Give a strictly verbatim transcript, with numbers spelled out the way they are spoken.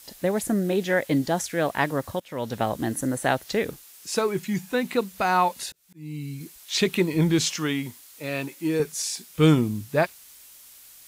there were some major industrial agricultural developments in the South, too. So if you think about the chicken industry and its boom, that